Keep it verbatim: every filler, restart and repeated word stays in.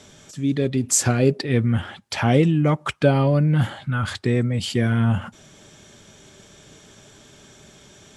Wieder die Zeit im Teil-Lockdown, nachdem ich ja